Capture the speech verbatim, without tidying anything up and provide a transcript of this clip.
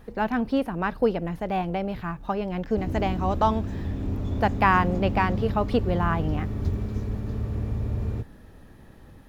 แล้วทางพี่สามารถคุยกับนักแสดงได้ไหมคะเพราะอย่างนั้นคือนักแสดงเขาก็ต้องจัดการในการที่เขาผิดเวลาอย่างเงี้ย